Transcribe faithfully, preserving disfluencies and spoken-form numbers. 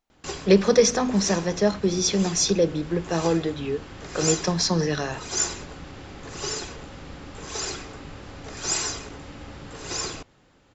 Les protestants conservateurs positionnent ainsi la Bible, parole de Dieu, comme étant sans erreur.